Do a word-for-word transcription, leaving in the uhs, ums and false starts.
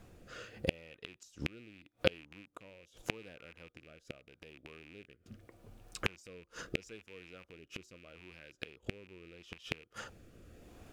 And it's really a root cause for that unhealthy lifestyle that they were living. And so let's say, for example, that you're somebody who has a horrible relationship